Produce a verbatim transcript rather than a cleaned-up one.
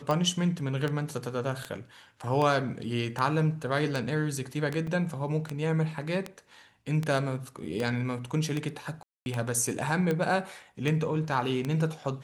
بانشمنت من غير ما انت تتدخل، فهو يتعلم ترايل اند ايرورز كتيرة جدا، فهو ممكن يعمل حاجات انت ما بتك- يعني ما بتكونش ليك التحكم فيها. بس الاهم بقى اللي انت قلت عليه، ان انت تحط